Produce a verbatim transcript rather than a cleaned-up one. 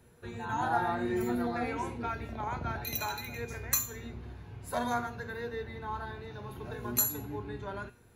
काली महाकाली काली के परमेश्वरी सर्वानंद करे देवी नारायणी नमस्तुते माता चिंतपूर्णी ज्वाला